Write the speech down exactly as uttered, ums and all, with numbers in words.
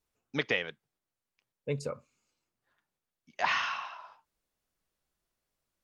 McDavid. Think so. Yeah.